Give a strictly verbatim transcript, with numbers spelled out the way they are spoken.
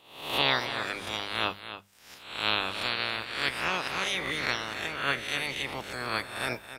How do you read that? Like, getting people through, like,